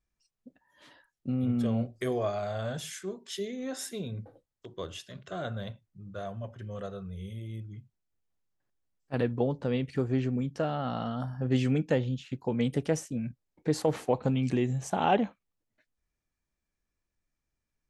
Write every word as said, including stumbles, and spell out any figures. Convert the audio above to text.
Hum, Então, eu acho que, assim, tu pode tentar, né? Dar uma aprimorada nele. cara, é bom também porque eu vejo muita, eu vejo muita gente que comenta que assim, o pessoal foca no inglês nessa área,